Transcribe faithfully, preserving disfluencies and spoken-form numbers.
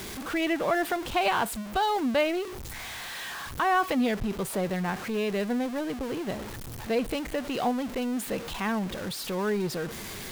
created order from chaos. Boom, baby. I often hear people say they're not creative, and they really believe it. They think that the only things that count are stories or